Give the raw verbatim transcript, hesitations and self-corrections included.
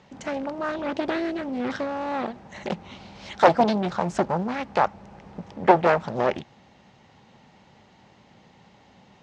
ใจมากๆนะที่ได้ยินอย่างนี้ค่ะ ขอให้คุณยังมีความสุขมากๆกับดวงดาวของเราอีก